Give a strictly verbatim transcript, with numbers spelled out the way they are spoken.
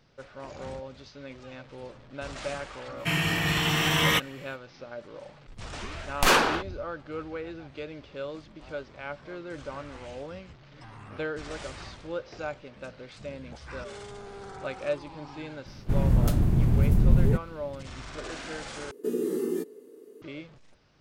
front roll, just an example, and then back roll, and then we have a side roll. Now these are good ways of getting kills because after they're done rolling, there's like a split second that they're standing still. Like as you can see in the slow-mo, you wait till they're done rolling, you put your cursor B,